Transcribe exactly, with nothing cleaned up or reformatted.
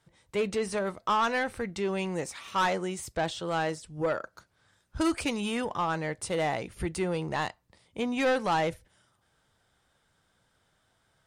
They deserve honor for doing this highly specialized work. Who can you honor today for doing that in your life?